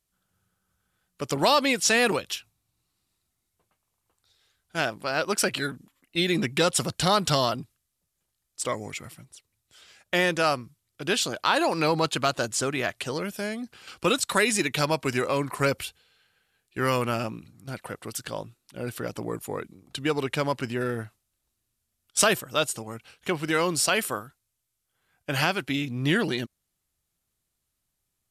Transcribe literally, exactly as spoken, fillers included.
But the raw meat sandwich, ah, it looks like you're eating the guts of a tauntaun. Star Wars reference. And um, additionally, I don't know much about that Zodiac Killer thing, but it's crazy to come up with your own crypt, your own, um, not crypt, what's it called? I already forgot the word for it. To be able to come up with your cipher, that's the word. Come up with your own cipher and have it be nearly